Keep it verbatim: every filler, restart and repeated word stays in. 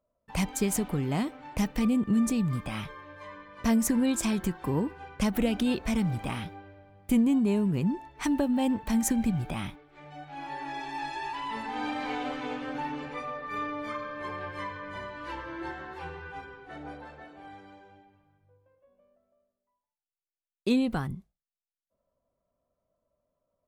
답지에서 골라 답하는 문제입니다. 방송을 잘 듣고 답을 하기 바랍니다. 듣는 내용은 한 번만 방송됩니다. 일 번